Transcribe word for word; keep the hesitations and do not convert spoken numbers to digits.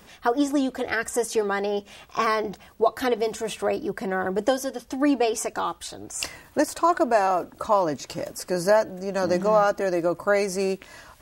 how easily you can access your money, and what kind of interest rate you can earn. But those are the three basic options. Let's talk about college kids, because that, you know, they mm-hmm. go out there, they go crazy.